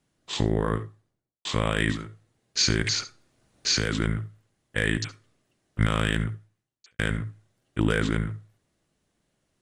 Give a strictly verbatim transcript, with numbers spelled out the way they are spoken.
four, five, six, seven, eight, nine, ten, eleven.